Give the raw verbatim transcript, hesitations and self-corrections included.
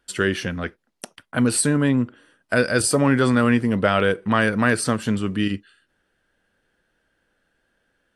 administration. Like, I'm assuming, as, as someone who doesn't know anything about it, my my assumptions would be